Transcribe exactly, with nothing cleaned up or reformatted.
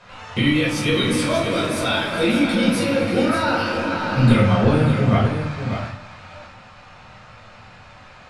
Громовое «Ура».